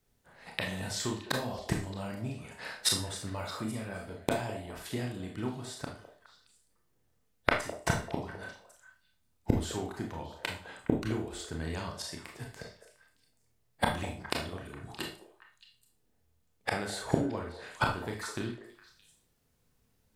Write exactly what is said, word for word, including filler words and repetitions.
Eller en soldat i någon armé som måste marschera över berg och fjäll i blåsten. Jag tittade på henne. Hon såg tillbaka och blåste mig i ansiktet. Jag blinkade och log. Hennes hår hade växt ut